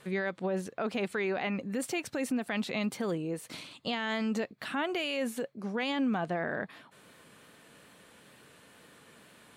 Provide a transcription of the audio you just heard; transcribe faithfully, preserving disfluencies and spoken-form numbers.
Europe was okay for you. And this takes place in the French Antilles. And Condé's grandmother